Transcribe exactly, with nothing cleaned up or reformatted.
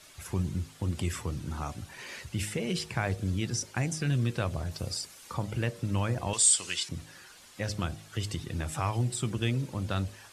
gefunden und gefunden haben. Die Fähigkeiten jedes einzelnen Mitarbeiters komplett neu auszurichten, erstmal richtig in Erfahrung zu bringen und dann